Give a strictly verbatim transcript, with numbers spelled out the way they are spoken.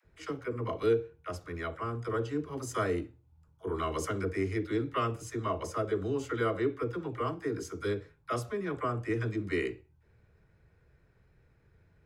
ක්ෂ කරන බව ටස්මේනියා ප්‍රාන්ත රජය පවසයි. කොරෝනා වසංගතයේ හේතුවෙන් ප්‍රාන්ත සීමා වසා දැමූ ඕස්ට්‍රේලියාවේ ප්‍රථම ප්‍රාන්තය ලෙසද ටස්මේනියා ප්‍රාන්තය හැඳින්වේ.